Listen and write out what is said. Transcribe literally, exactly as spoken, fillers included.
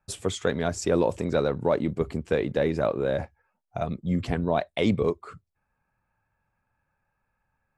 frustrate me. I see a lot of things out there. Write your book in thirty days out there. Um, you can write a book